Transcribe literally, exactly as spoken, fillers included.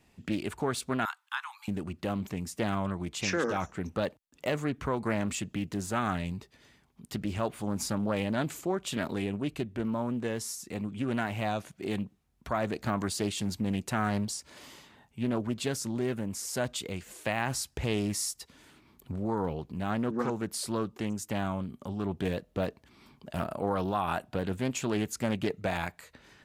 be, of course, we're not, I don't mean that we dumb things down or we change sure. doctrine, but every program should be designed to be helpful in some way. And unfortunately, and we could bemoan this, and you and I have in private conversations many times, you know, we just live in such a fast-paced world. Now, I know right. COVID slowed things down a little bit, but uh, or a lot, but eventually it's going to get back